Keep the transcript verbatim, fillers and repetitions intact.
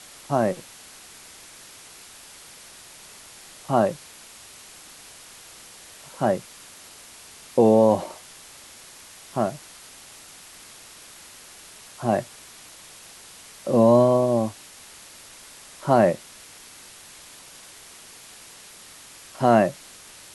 はい。はい。はい。おー。はい。はい。おー。はい。はい。